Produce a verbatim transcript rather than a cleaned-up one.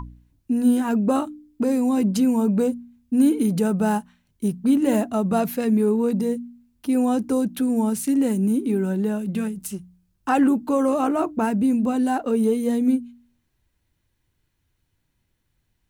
ni a gbọ́ pé wọ́n jí wọn gbé ní ìjọba ìbílẹ̀ Ọbáfẹ́mi Ọwọ́dé kí wọ́n tó tú wọn sílẹ̀ ní ìrọ̀lẹ́ ọjọ́ Ẹtì. Alukoro ọlọ́pàá Bímbọ́lá Oyèyẹmí